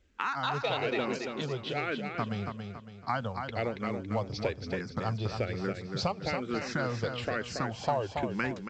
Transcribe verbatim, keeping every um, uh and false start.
I, I found it interesting. I mean, I mean, I don't, I don't know what the statement is, but I'm just saying. Sometimes there's shows that try so hard to make